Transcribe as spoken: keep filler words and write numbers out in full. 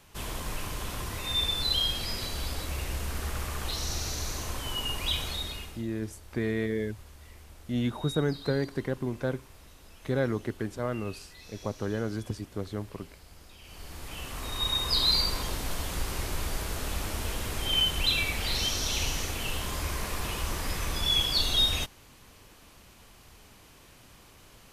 Y este, y justamente también te quería preguntar qué era lo que pensaban los ecuatorianos de esta situación, porque